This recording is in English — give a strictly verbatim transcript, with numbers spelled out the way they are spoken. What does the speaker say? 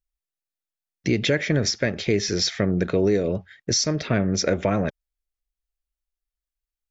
The ejection of spent cases from the Galil is sometimes a violent